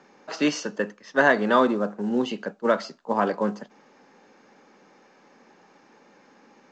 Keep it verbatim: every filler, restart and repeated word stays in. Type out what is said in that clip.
lihtsalt, et kes vähegi naudivad mu muusikat, tuleksid kohale kontserti.